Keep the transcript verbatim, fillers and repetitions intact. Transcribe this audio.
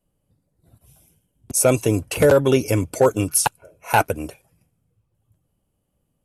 Something terribly important's happened.